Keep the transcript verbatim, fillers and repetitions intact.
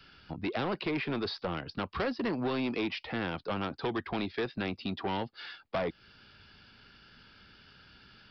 The allocation of the stars. Now, President William H. Taft, on October twenty-fifth, nineteen twelve, by